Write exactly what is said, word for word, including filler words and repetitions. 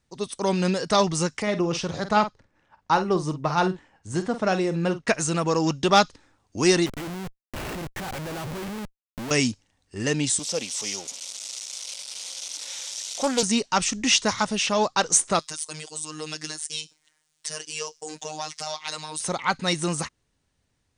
ቁጥጥሮም ንምእታው ብዘካየደዎ ሽርሕታት ኣሎ ዝበሃል ዝተፈላልየ መልክዕ ዝነበረ ውድባት ወይ ሪድሙ ካዕደላ ኮይኑ ወይ ለሚሱ ሰሪፉ እዩ ኩሉ ዚ ኣብ ሽዱሽተ ሓፈሻው ኣርእስታት ተጸሚቑ ዘሎ መግለጺ ተርእዮ እንኮ ዋልታው ዓለማዊ ስርዓት ናይ ዘንዛሕ